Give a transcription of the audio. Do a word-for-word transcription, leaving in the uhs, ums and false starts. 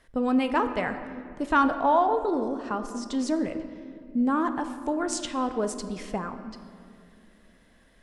But when they got there, they found all the little houses deserted. Not a forest child was to be found.